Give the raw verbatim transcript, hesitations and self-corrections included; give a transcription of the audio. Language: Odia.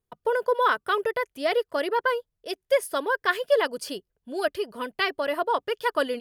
ଆପଣଙ୍କୁ ମୋ ଆକାଉଣ୍ଟଟା ତିଆରି କରିବା ପାଇଁ ଏତେ ସମୟ କାହିଁକି ଲାଗୁଛି? ମୁଁ ଏଠି ଘଣ୍ଟାଏ ପରେ ହବ ଅପେକ୍ଷା କଲିଣି!